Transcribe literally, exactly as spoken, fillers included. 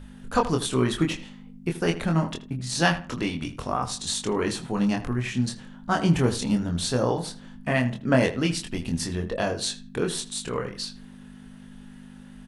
A couple of stories which, if they cannot exactly be classed as stories of haunting apparitions, are interesting in themselves and may at least be considered as ghost stories.